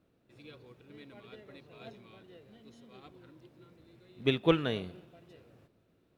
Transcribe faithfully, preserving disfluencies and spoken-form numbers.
Hotel में नमाज पढ़े पाँच इमाम तो सवाब हरम जितना मिलेगा? बिल्कुल नहीं।